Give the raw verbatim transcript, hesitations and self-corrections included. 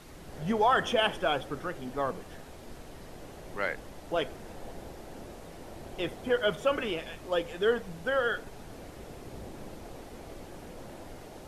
you are chastised for drinking garbage. Right. Like, if if somebody like there there.